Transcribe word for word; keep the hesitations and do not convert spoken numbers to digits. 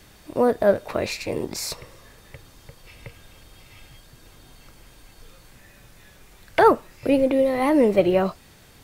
What other questions? Oh, what are you gonna do in an admin video?